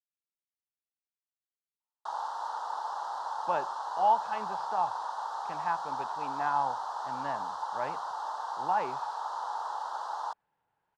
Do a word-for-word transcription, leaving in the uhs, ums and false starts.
But all kinds of stuff can happen between now and then, right? Life